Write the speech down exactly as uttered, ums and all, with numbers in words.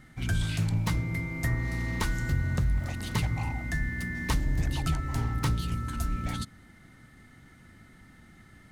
Je suis médicament. Médicament. Qui est cru.